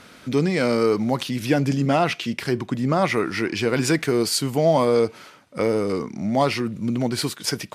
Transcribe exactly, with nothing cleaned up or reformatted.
Donner, euh, moi qui viens de l'image, qui crée beaucoup d'images, je, j'ai réalisé que souvent, euh, euh, moi je me demandais ce que c'était